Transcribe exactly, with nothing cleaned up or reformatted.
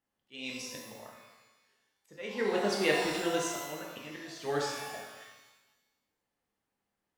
games, and more. Today here with us we have Futurelist's own Anders Dorsett.